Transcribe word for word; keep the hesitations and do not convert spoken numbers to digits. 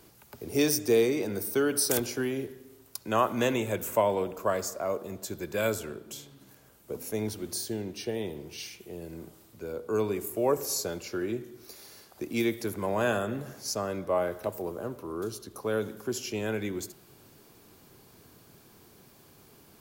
In his day, in the third century, not many had followed Christ out into the desert, but things would soon change. In the early fourth century, the Edict of Milan, signed by a couple of emperors, declared that Christianity was